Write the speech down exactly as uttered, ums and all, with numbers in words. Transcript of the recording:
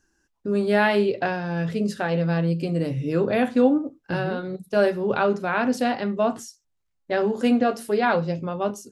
Toen jij uh, ging scheiden, waren je kinderen heel erg jong. Mm-hmm. Um, vertel even, hoe oud waren ze? En wat, ja, hoe ging dat voor jou, zeg maar? Wat,